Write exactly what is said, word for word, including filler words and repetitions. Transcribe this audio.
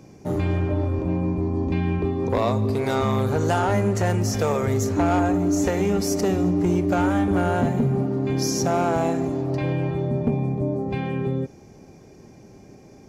Walking on a line ten stories high, say you'll still be by my side.